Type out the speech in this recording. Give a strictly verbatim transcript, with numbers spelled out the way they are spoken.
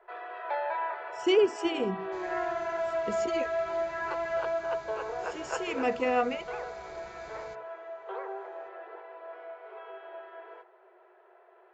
Sì, sì, s- sì, sì, sì, ma chiaramente.